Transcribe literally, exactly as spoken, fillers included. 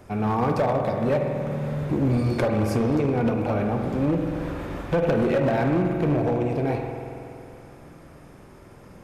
Nó cho cảm giác cầm sướng nhưng đồng thời nó cũng rất là dễ bám cái mồ hôi như thế này.